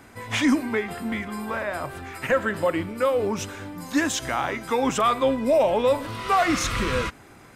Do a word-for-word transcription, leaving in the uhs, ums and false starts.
You make me laugh. Everybody knows this guy goes on the wall of Nice Kid.